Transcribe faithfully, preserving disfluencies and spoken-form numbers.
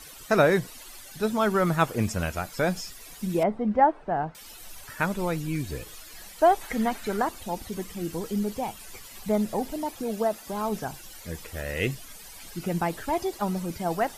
Hello. Does my room have internet access? Yes, it does, sir. How do I use it? First, connect your laptop to the cable in the desk. Then open up your web browser. Okay. You can buy credit on the hotel website.